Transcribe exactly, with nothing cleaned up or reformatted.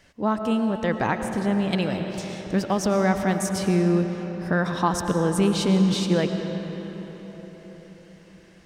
walking with their backs to Demi. Anyway, there's also a reference to her hospitalization. She like